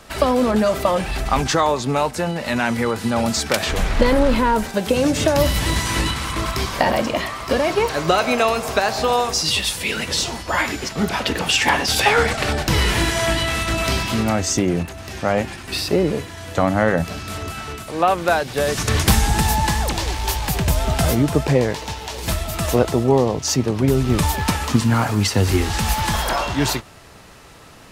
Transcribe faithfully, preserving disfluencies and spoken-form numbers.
Phone or no phone? I'm Charles Melton, and I'm here with no one special. Then we have the game show. Bad idea. Good idea? I love you, no one special. This is just feeling so right. We're about to go stratospheric. You know I see you, right? You see me. Don't hurt her. I love that, Jake. Are you prepared to let the world see the real you? He's not who he says he is. You're